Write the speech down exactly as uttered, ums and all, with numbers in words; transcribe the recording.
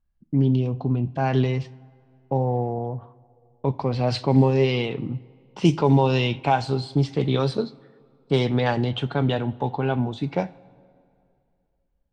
mini documentales o, o cosas como de, sí, como de casos misteriosos que me han hecho cambiar un poco la música.